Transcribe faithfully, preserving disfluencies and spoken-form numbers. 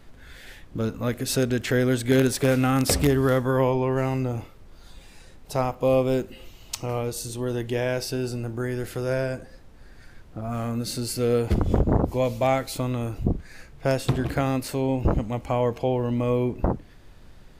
But like I said, the trailer's good. It's got non-skid rubber all around the top of it. Uh, this is where the gas is and the breather for that. Um, this is the glove box on the passenger console. Got my power pole remote.